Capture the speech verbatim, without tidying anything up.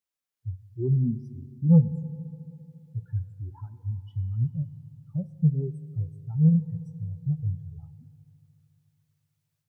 vierundvierzig Du kannst die H I M Shimane App kostenlos aus deinem App Store herunterladen.